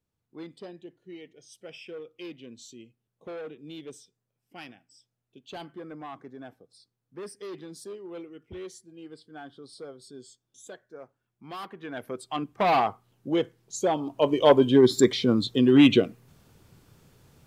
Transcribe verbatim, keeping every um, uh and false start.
we intend to create a special agency called Nevis Finance to champion the marketing efforts. This agency will replace the Nevis Financial Services sector marketing efforts on par with some of the other jurisdictions in the region.